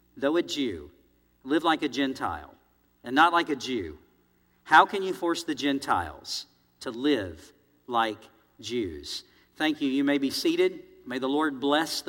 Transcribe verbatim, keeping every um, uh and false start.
though a Jew, live like a Gentile and not like a Jew, how can you force the Gentiles to live like Jews? Thank you. You may be seated. May the Lord bless the